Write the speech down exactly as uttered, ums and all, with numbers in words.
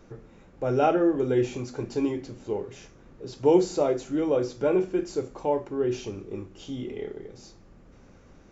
bilateral relations continued to flourish, as both sides realized benefits of cooperation in key areas.